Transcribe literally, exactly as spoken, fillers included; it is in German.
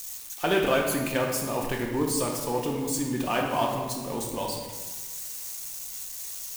Alle dreizehn Kerzen auf der Geburtstagstorte muss sie mit einem Atemzug ausblasen.